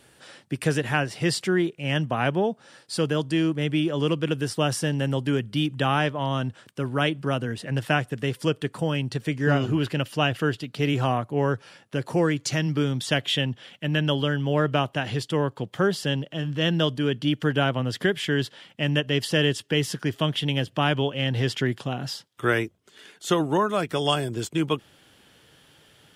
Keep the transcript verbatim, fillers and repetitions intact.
because it has history and Bible. So they'll do maybe a little bit of this lesson, then they'll do a deep dive on the Wright brothers and the fact that they flipped a coin to figure mm. out who was going to fly first at Kitty Hawk, or the Corrie ten Boom section. And then they'll learn more about that historical person. And then they'll do a deeper dive on the scriptures, and that they've said it's basically functioning as Bible and history class. Great. So Roar Like a Lion, this new book.